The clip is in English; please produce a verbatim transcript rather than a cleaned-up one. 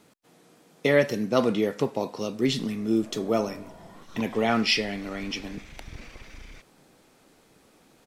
Erith and Belvedere Football Club recently moved to Welling in a ground-sharing arrangement.